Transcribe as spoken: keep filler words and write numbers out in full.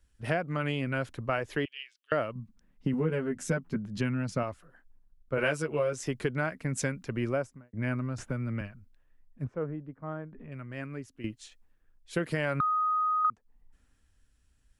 Had money enough to buy three days' grub, he would have accepted the generous offer. But as it was, he could not consent to be less magnanimous than the man, and so he declined in a manly speech, shook hands,